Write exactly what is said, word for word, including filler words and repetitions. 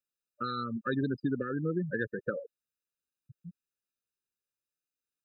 Um, are you going to see the Barbie movie? I guess I tell it.